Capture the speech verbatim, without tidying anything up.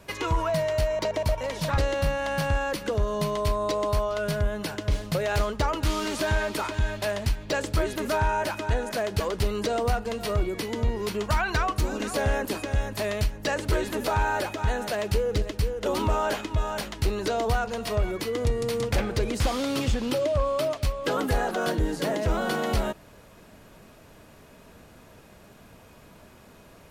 Going. Oh yeah, run down to the center. Eh. Let's praise the Father. It's like all things are working for your good. Run down to the center. Eh. Let's praise the Father. It's like baby, don't bother. Things are working for your good. Let me tell you something you should know. Don't ever lose your joy.